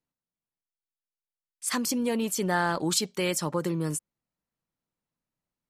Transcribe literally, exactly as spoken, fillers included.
삼십 년이 지나 오십 대에 접어들면서